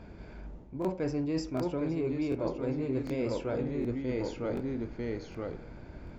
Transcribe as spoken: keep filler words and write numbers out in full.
Both passengers must strongly agree about whether the fare is right.